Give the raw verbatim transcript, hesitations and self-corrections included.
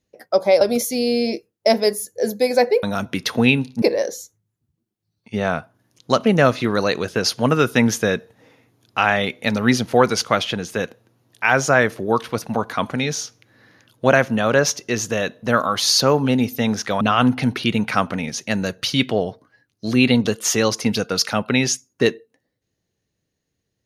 okay, let me see if it's as big as I think on between it is. Yeah. Let me know if you relate with this. One of the things that I, and the reason for this question is that as I've worked with more companies, what I've noticed is that there are so many things going on, non-competing companies and the people leading the sales teams at those companies that